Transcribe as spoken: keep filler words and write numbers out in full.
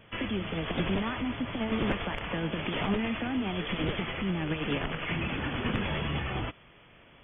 Producers do not necessarily reflect those of the owners or management of Sina Radio.